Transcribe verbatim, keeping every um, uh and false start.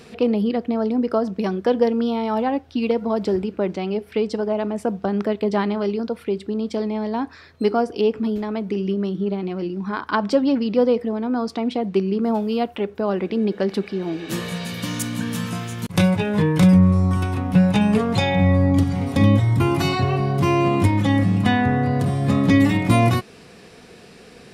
के नहीं रखने वाली हूँ बिकॉज भयंकर गर्मी है और यार कीड़े बहुत जल्दी पड़ जाएंगे। फ्रिज वगैरह मैं सब बंद करके जाने वाली हूँ, तो फ्रिज भी नहीं चलने वाला बिकॉज एक महीना मैं दिल्ली में ही रहने वाली हूँ। हाँ, आप जब ये वीडियो देख रहे हो ना, मैं उस टाइम शायद दिल्ली में होंगी या ट्रिप पे ऑलरेडी निकल चुकी होंगी।